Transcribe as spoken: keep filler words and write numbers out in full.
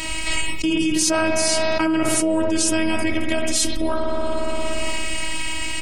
He decides, I'm going to forward this thing. I think I've got the support.